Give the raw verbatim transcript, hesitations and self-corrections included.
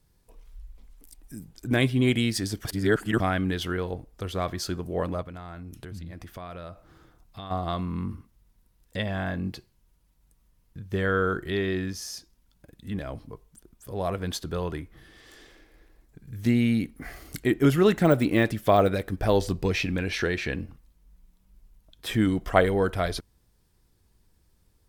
nineteen eighties is the time in Israel. There's obviously the war in Lebanon. There's the Intifada. Um, and there is, you know, a lot of instability. The it, it was really kind of the Intifada that compels the Bush administration to prioritize